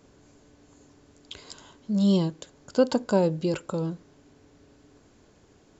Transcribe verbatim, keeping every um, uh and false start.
нет кто такая беркова